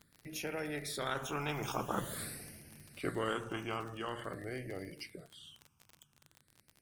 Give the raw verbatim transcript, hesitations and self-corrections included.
چرا یک ساعت رو نمیخوابم که باید بگم یا همه یا هیچ کس.